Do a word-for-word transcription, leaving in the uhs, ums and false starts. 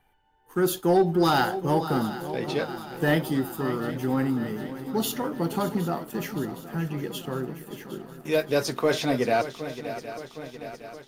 Chris Goldblatt, welcome. Hey, Chip. Thank you for uh, joining me. Let's start by talking about fisheries. How did you get started with fisheries? Yeah, that's a question I get asked.